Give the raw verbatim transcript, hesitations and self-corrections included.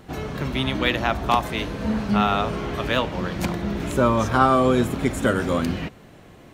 convenient way to have coffee uh, available right now. So how is the Kickstarter going?